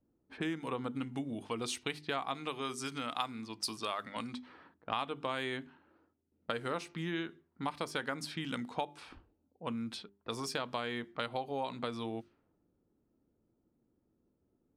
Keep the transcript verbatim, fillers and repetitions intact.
Film oder mit einem Buch, weil das spricht ja andere Sinne an sozusagen. Und gerade bei, bei Hörspiel macht das ja ganz viel im Kopf. Und das ist ja bei, bei Horror und bei so